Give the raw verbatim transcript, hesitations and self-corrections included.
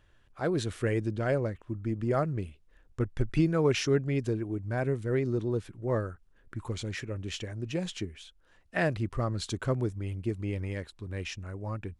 I was afraid the dialect would be beyond me, but Peppino assured me that it would matter very little if it were, because I should understand the gestures, and he promised to come with me and give me any explanation I wanted.